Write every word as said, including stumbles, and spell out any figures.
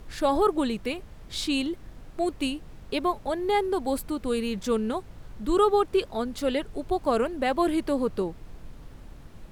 শহরগুলিতে শিল, পুঁতি এবং অন্যান্য বস্তু তৈরির জন্য দূরবর্তী অঞ্চলের উপকরণ ব্যবহৃত হত।